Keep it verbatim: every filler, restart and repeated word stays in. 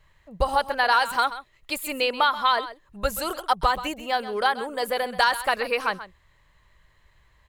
ਬਹੁਤ ਨਾਰਾਜ਼ ਹਾਂ ਕੀ ਸਿਨੇਮਾ ਹਾਲ ਬਜ਼ੁਰਗ ਆਬਾਦੀ ਦੀਆਂ ਲੋੜਾਂ ਨੂੰ ਨਜ਼ਰਅੰਦਾਜ਼ ਕਰ ਰਹੇ ਹਨ।